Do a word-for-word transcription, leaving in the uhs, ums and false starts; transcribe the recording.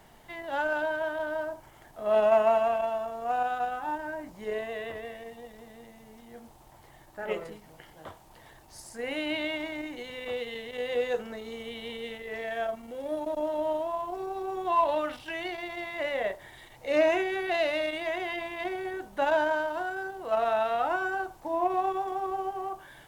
Третий. Сыны мужи далеко